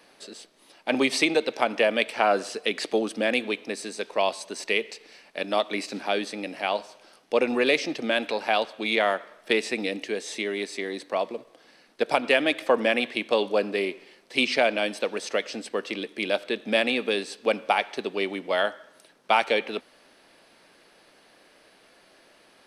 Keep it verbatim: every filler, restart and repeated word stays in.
And we've seen that the pandemic has exposed many weaknesses across the state, and not least in housing and health. But in relation to mental health, we are facing into a serious, serious problem. The pandemic, for many people, when the Taoiseach announced that restrictions were to be lifted, many of us went back to the way we were, back out to the